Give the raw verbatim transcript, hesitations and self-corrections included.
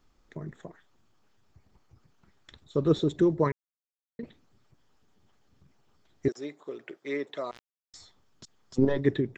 zero point five. So this is two point five is equal to A times negative